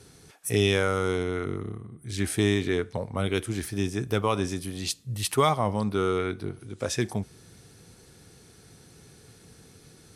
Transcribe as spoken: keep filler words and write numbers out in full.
Et euh, j'ai fait, j'ai, bon, malgré tout, j'ai fait des, d'abord des études d'histoire avant de, de, de passer le concours.